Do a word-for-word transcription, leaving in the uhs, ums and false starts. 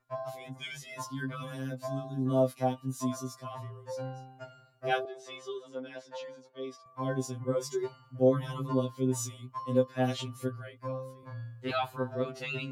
Coffee enthusiast, you're gonna absolutely love Captain Cecil's Coffee Roasters. Captain Cecil's is a Massachusetts-based artisan roastery born out of a love for the sea and a passion for great coffee. They offer rotating